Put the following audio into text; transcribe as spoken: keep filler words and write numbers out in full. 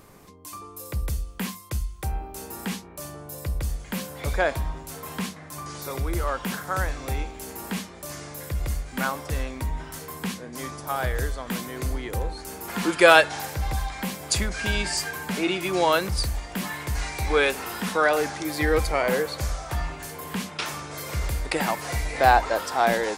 Okay, so we are currently mounting the new tires on the new wheels. We've got two-piece A D V ones with Pirelli P zero tires. Look at how fat that tire is.